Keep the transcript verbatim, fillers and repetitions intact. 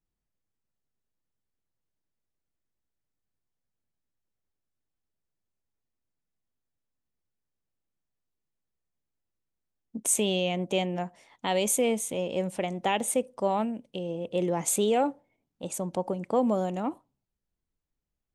Sí, entiendo. A veces eh, enfrentarse con eh, el vacío es un poco incómodo, ¿no?